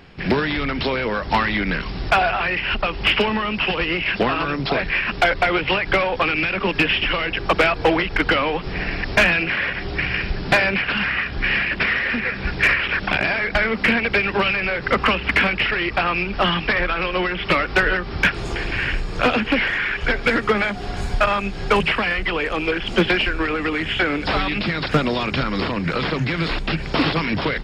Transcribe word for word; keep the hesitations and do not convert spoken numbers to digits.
Were you an employee or are you now? Uh, I, a former employee. Former um, employee. I, I, I was let go on a medical discharge about a week ago, and and I, I've kind of been running a, across the country. Um, oh man, I don't know where to start. They're uh, they're, they're gonna um, they'll triangulate on this position really, really soon. So um, you can't spend a lot of time on the phone. So give us something quick.